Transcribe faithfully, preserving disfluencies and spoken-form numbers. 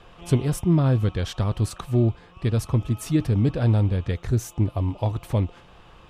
Zum ersten Mal wird der Status quo, der das komplizierte Miteinander der Christen am Ort von